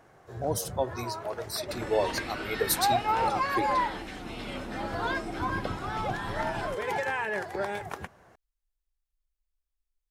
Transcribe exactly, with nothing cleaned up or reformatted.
Most of these modern city walls are made of steel and concrete. Way to get out of there, Brett!